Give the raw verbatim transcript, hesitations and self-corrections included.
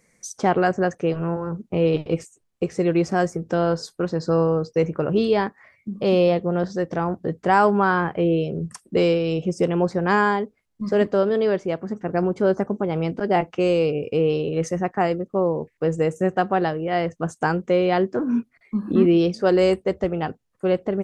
charlas en las que uno eh, ex- exterioriza distintos procesos de psicología, eh, algunos de, trau- de trauma, eh, de gestión emocional. Sobre todo mi universidad pues se encarga mucho de este acompañamiento, ya que eh, el estrés académico pues de esta etapa de la vida es bastante alto y Ujú. de- suele determinar, suele